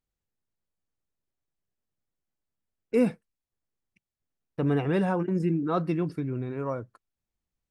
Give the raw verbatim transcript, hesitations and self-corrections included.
ايه؟ طب ما نعملها وننزل نقضي اليوم في اليونان، ايه رايك؟